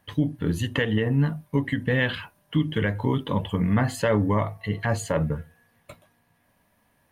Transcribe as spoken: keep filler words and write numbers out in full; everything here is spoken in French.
Troupes italiennes occupèrent toute la côte entre Massaoua et Assab.